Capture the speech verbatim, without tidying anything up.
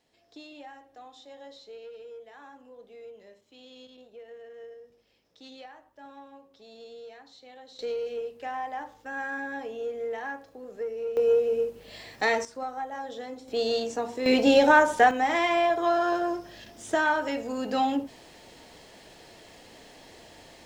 Qui a tant cherché l'amour d'une fille? Qui a tant, qui a cherché qu'à la fin il l'a trouvé. Un soir la jeune fille s'en fut dire à sa mère, savez-vous donc